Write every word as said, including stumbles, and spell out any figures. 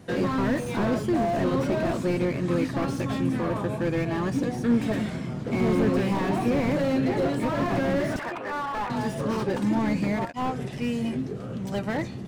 A part, obviously, I will take out later and do a cross-section for for further analysis. Okay. And we have here, just a little bit more here. We have the liver,